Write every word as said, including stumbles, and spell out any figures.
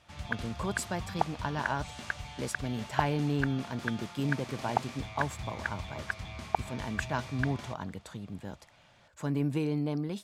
und in Kurzbeiträgen aller Art lässt man ihn teilnehmen an dem Beginn der gewaltigen Aufbauarbeit, die von einem starken Motor angetrieben wird, von dem Willen nämlich,